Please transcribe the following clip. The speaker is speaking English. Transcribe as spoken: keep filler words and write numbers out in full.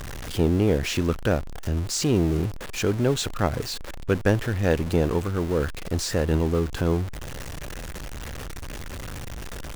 I came near. She looked up, and, seeing me, showed no surprise, but bent her head again over her work and said in a low tone,